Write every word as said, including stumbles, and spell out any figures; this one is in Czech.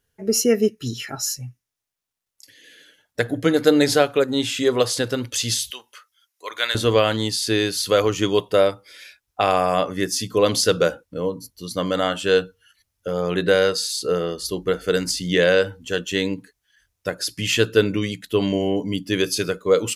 Jak bys je vypích asi? Tak úplně ten nejzákladnější je vlastně ten přístup k organizování si svého života a věcí kolem sebe. Jo? To znamená, že lidé s, s tou preferencí je judging, tak spíše tendují k tomu mít ty věci takové